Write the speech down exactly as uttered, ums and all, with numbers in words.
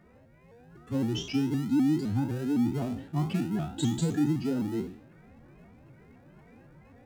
Polish children didn't have their own blood are kidnapped and taken to Germany.